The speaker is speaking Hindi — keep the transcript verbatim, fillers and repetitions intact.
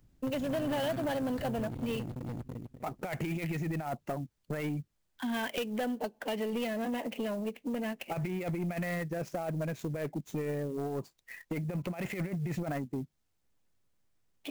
किसी दिन घर है तुम्हारे मन का बना जी। पक्का ठीक है, किसी दिन आता हूँ भाई। हाँ एकदम पक्का, जल्दी आना, मैं खिलाऊंगी बना के। अभी अभी मैंने जस्ट आज मैंने सुबह कुछ वो एकदम तुम्हारी फेवरेट डिश बनाई थी।